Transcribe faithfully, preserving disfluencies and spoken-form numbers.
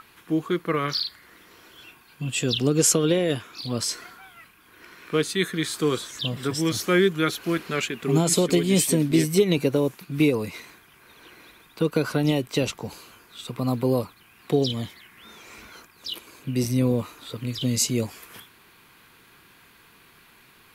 пух и прах. Ну что, благословляю вас. Спаси Христос. Слава да Христу. Благословит Господь наши труды. У нас вот единственный бездельник, это вот белый. Только охраняет тяжку, чтобы она была полная. Без него, чтобы никто не съел.